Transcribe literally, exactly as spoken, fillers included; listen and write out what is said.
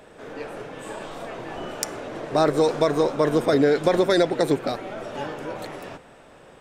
Bardzo, bardzo, bardzo fajne, bardzo fajna pokazówka.